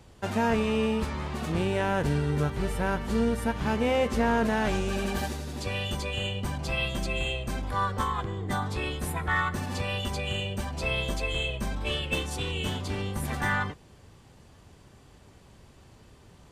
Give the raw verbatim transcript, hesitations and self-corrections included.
高いにあるはふさふさ影じゃない。じじじじこののじさま。じじじじ凛々しいじさま。